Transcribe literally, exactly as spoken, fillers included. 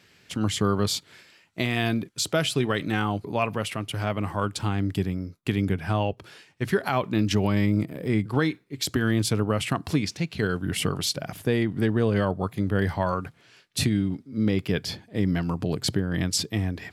customer service. And especially right now, a lot of restaurants are having a hard time getting getting good help. If you're out and enjoying a great experience at a restaurant, please take care of your service staff. They they really are working very hard to make it a memorable experience and